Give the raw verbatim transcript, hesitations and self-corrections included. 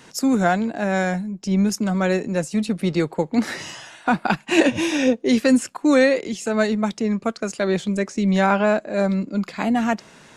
zuhören, äh, die müssen nochmal in das YouTube-Video gucken. Ich finde es cool. Ich sag mal, ich mache den Podcast, glaube ich, schon sechs, sieben Jahre ähm, und keiner hat